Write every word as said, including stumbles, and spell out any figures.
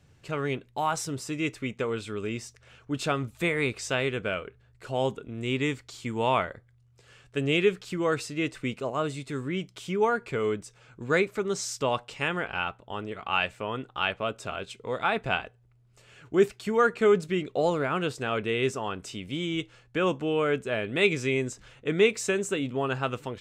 covering an awesome Cydia tweak that was released, which I'm very excited about, called Native Q R. The Native Q R Cydia tweak allows you to read Q R codes right from the stock camera app on your iPhone, iPod Touch, or iPad. With Q R codes being all around us nowadays on T V, billboards, and magazines, it makes sense that you'd want to have the